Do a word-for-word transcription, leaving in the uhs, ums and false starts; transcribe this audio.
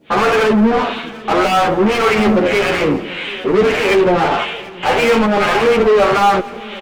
அமல்களையும் அல்லாஹ் உண்மையுடைய பற்றிகளின் உயிர்களில் அதிகமான நன்மைகளை அல்லாஹ்